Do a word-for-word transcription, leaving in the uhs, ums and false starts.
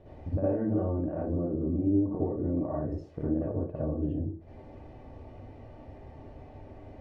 better known as one of the leading courtroom artists for network television.